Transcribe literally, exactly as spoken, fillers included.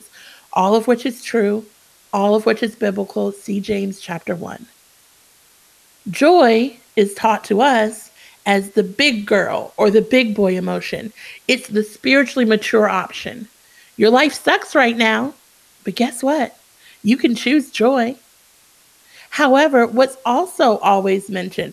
all of which is true, all of which is biblical. See James chapter one. Joy is taught to us as the big girl or the big boy emotion. It's the spiritually mature option. Your life sucks right now, but guess what? You can choose joy. However, what's also always mentioned,